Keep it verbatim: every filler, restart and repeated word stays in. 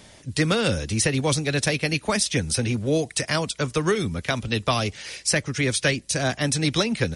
demurred. He said he wasn't going to take any questions, and he walked out of the room, accompanied by Secretary of State uh, Antony Blinken.